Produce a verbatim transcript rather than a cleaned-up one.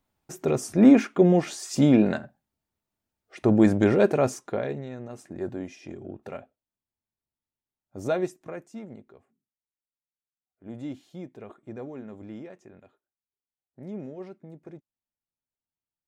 быстро, слишком уж сильно, чтобы избежать раскаяния на следующее утро. Зависть противников, людей хитрых и довольно влиятельных, не может не прийти.